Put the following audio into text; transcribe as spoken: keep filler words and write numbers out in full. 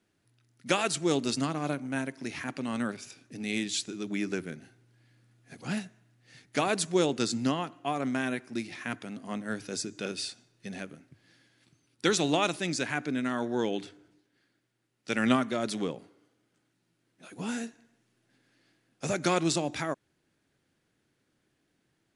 God's will does not automatically happen on earth in the age that we live in. What? God's will does not automatically happen on earth as it does in heaven. There's a lot of things that happen in our world that are not God's will. You're like, what? I thought God was all powerful.